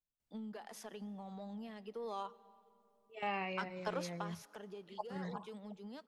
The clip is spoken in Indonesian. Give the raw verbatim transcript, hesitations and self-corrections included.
nggak sering ngomongnya gitu loh. Ya, ya, ya, Terus ya, ya. pas kerja juga ujung-ujungnya